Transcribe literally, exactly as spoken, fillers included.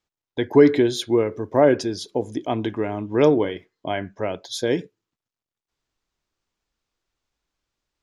The Quakers were proprietors of the Underground Railway, I am proud to say.